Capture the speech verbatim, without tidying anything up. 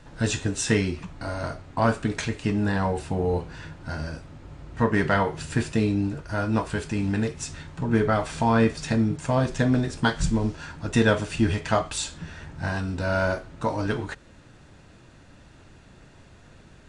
As you can see, uh, I've been clicking now for uh, probably about fifteen, uh, not fifteen minutes, probably about five, ten, five, ten minutes maximum. I did have a few hiccups and uh, got a little